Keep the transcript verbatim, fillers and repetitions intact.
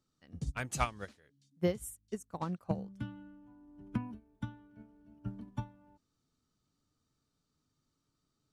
I'm Tom Rickert. This is Gone Cold.